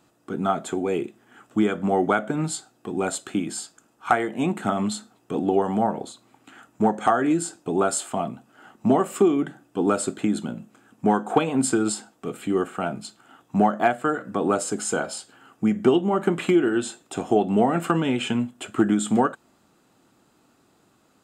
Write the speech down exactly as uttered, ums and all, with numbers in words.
but not to wait. We have more weapons, but less peace. Higher incomes, but lower morals. More parties, but less fun. More food, but less appeasement. More acquaintances, but fewer friends. More effort, but less success. We build more computers to hold more information, to produce more